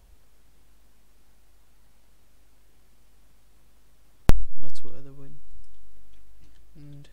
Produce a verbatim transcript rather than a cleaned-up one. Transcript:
That's what other one. And